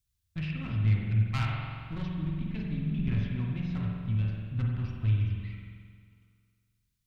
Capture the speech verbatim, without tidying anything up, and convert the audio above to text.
Això es deu, en part, a les polítiques d'immigració més selectives d'ambdós països.